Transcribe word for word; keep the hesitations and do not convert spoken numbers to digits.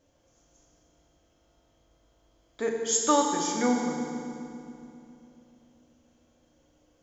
что ты шлюха